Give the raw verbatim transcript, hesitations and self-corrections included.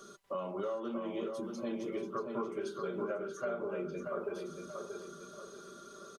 Um, we are limiting it to ten tickets per purchase, so they would have a travel agent participate.